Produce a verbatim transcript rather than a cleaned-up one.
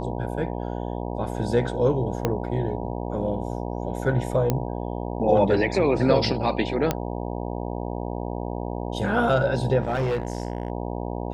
so perfekt. War für sechs Euro voll okay, Digga. Aber war völlig fein. Boah, aber sechs Euro sind auch schon happig, oder? Ja, also der war jetzt